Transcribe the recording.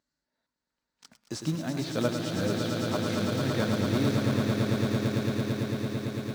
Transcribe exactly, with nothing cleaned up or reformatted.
Es ging eigentlich relativ schnell. Ich habe schon immer gerne gelesen.